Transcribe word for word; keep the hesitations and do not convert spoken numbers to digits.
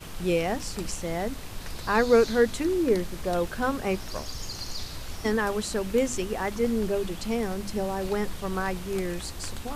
Yes, he said. I wrote her two years ago, come April. And I was so busy I didn't go to town till I went for my year's supply.